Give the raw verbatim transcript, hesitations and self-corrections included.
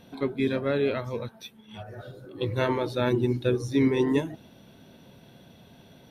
Nuko abwira abari aho ati: "Intama zanjye ndazimenya,